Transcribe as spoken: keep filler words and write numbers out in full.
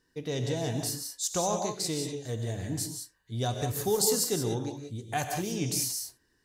agents, stock exchange agents या फिर forces के लोग, एथलीट्स